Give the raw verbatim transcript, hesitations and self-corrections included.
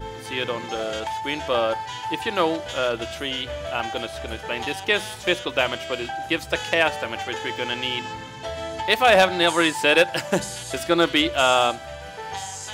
see it on the screen, but if you know uh, the tree, I'm gonna, gonna explain. This gives physical damage, but it gives the chaos damage, which we're gonna need. If I haven't already said it, it's gonna be uh,